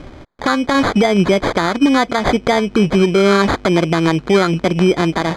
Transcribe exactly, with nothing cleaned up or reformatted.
Qantas dan Jetstar mengoperasikan tujuh belas penerbangan pulang pergi antara